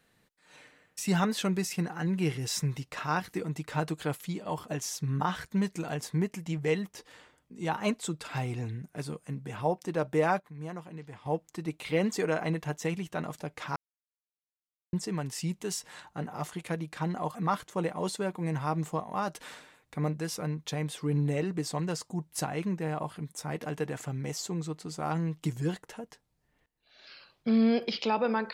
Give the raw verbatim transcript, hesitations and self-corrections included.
Sie haben es schon ein bisschen angerissen, die Karte und die Kartografie auch als Machtmittel, als Mittel, die Welt ja einzuteilen. Also ein behaupteter Berg, mehr noch eine behauptete Grenze oder eine tatsächlich dann auf der Karte. Man sieht es an Afrika, die kann auch machtvolle Auswirkungen haben vor Ort. Kann man das an James Rinnell besonders gut zeigen, der ja auch im Zeitalter der Vermessung sozusagen gewirkt hat? Ich glaube, man